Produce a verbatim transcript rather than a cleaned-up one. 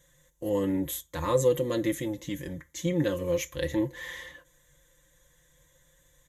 Und da sollte man definitiv im Team darüber sprechen,